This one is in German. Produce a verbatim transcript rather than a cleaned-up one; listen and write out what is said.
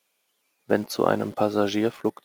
Wenn zu einem Passagierflug